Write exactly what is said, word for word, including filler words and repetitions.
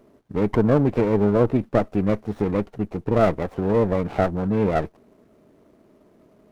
Le economic e erotic patinettes electric Praga flueva in harmonia.